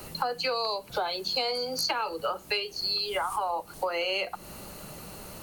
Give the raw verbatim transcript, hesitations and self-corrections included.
他就转一天下午的飞机，然后回